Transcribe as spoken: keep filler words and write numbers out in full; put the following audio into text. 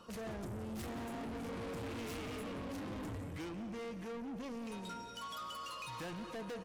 ಗೊಂಬೆ ಗೊಂಬೆ ದಂತದ